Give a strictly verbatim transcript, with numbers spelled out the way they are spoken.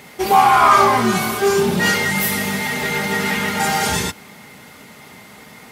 Mom!